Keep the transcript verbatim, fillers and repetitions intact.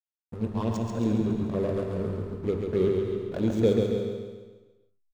asked a little bit, Ali said,